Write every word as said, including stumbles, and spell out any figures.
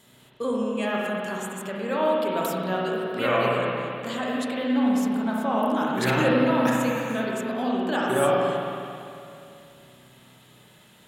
unga fantastiska mirakel som du hade upplevt. Ja. Det här, hur ska det någonsin kunna falna? Hur ska ja. det någonsin kunna liksom åldras? Ja.